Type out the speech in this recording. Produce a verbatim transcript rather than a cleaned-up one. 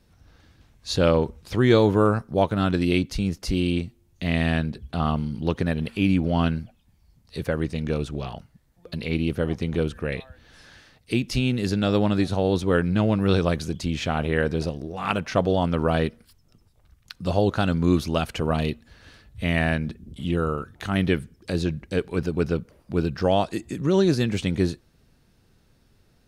So three over, walking onto the eighteenth tee, and um, looking at an eighty-one if everything goes well. An eighty if everything goes great. eighteen is another one of these holes where no one really likes the tee shot here. There's a lot of trouble on the right. The hole kind of moves left to right, and you're kind of as a with a with a with a draw. It, it really is interesting because